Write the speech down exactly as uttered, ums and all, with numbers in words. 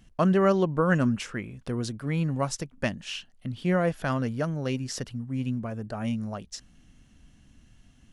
Under a laburnum tree there was a green rustic bench, and here I found a young lady sitting reading by the dying light.